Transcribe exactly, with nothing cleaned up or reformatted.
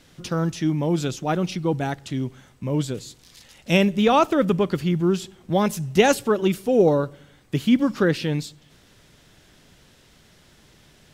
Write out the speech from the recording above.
turn to Moses? Why don't you go back to Moses? And the author of the book of Hebrews wants desperately for the Hebrew Christians